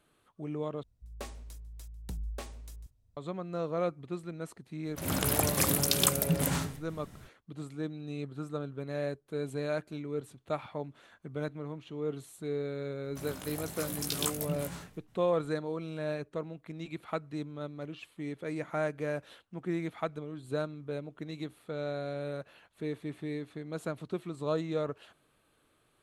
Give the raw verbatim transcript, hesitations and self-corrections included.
واللي ورا معظمها انها غلط، بتظلم ناس كتير في الحوار، آه، بتظلمك، بتظلمني، بتظلم البنات، آه، زي اكل الورث بتاعهم. البنات ملهمش ورث، آه، زي زي مثلا اللي هو الطار. زي ما قلنا الطار ممكن يجي في حد ما- ملوش في في اي حاجه، ممكن يجي في حد ملوش ذنب، ممكن يجي في آه، في في في, في مثلا في طفل صغير.